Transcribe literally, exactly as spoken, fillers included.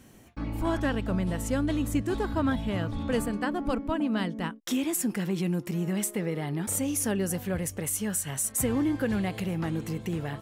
Fue otra recomendación del Instituto Home and Health, presentado por Pony Malta. ¿Quieres un cabello nutrido este verano? Seis óleos de flores preciosas se unen con una crema nutritiva